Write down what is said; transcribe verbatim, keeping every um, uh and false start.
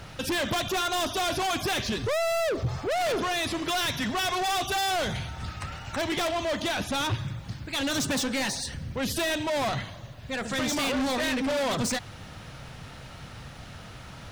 Let's hear it. Bucktown All-Stars horn section. Woo! Woo! Brains from Galactic. Robert Walter. Hey, we got one more guest, huh? We got another special guest. Where's Stan Moore? We got a friend Stan Moore. Stan Moore.